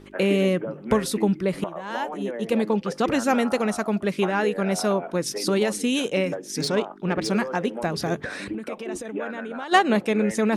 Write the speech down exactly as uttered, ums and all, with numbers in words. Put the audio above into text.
eh, por su complejidad y, y que me conquistó precisamente con esa complejidad y con eso, pues soy así, eh, soy una persona adicta. O sea, no es que quiera ser buena ni mala, no es que sea una